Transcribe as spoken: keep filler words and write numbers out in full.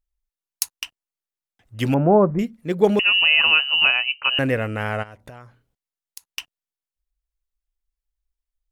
Jumamothi niguo mũnanĩra na arata.